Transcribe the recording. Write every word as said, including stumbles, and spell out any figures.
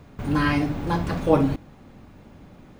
นายณัฐพล